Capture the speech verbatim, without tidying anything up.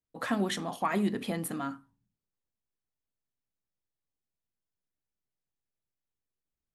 有看过什么华语的片子吗？